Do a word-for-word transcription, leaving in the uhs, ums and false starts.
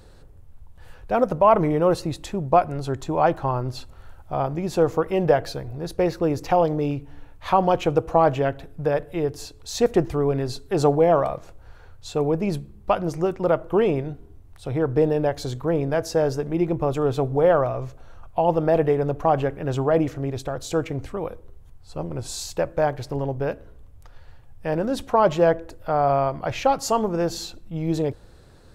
Down at the bottom here, you notice these two buttons or two icons. Uh, these are for indexing. This basically is telling me how much of the project that it's sifted through and is, is aware of. So with these buttons lit, lit up green, so here bin index is green, that says that Media Composer is aware of all the metadata in the project and is ready for me to start searching through it. So I'm going to step back just a little bit. And in this project, um, I shot some of this using a